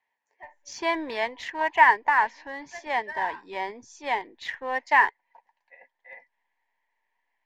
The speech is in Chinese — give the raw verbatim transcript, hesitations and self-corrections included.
千绵车站大村线的沿线车站。